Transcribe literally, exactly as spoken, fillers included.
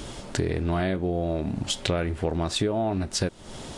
nuevo, mostrar información, etcétera.